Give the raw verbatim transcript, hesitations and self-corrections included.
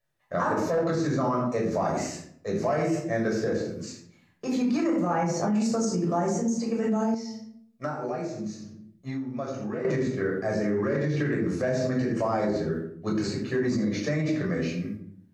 Our focus is on advice, advice and assistance. If you give advice, aren't you supposed to be licensed to give advice? Not licensed. You must register as a registered investment advisor with the Securities and Exchange Commission